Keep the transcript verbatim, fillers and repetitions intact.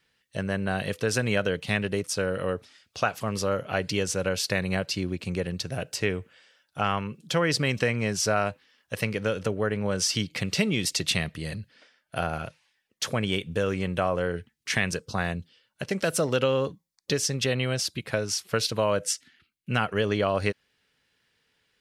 And then uh, if there's any other candidates or, or platforms or ideas that are standing out to you, we can get into that too. Um, Tory's main thing is, uh, I think the, the wording was he continues to champion uh, twenty-eight billion dollars transit plan. I think that's a little disingenuous because, first of all, it's not really all his.